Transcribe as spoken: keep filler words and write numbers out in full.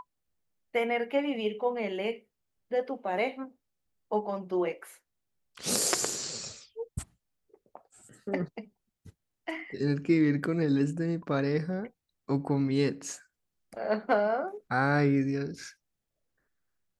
tener que vivir con el ex de tu pareja o con tu ex. Tener que vivir con el ex de mi pareja o con mi ex. Ajá. Ay, Dios.